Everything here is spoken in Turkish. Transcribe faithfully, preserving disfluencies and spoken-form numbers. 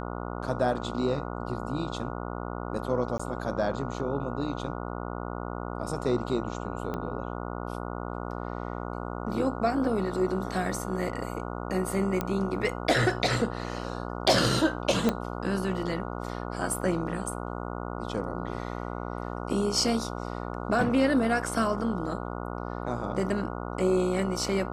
kaderciliğe girdiği için ve tarot aslında kaderci bir şey olmadığı için aslında tehlikeye düştüğünü söylüyorlar. Yok, ben de öyle duydum tersine. Yani senin dediğin gibi. Özür dilerim. Hastayım biraz. Hiç önemli değil. Ee, şey, ben bir ara merak saldım buna. Aha. Dedim e, yani şey yap